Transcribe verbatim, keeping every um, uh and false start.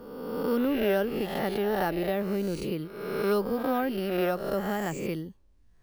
কোনো বিৰল শিক্ষাৰ্থীৰো দাবীদাৰ হৈ নুঠিল। ৰঘু কোঁৱৰ সি বিৰক্ত হোৱা নাছিল।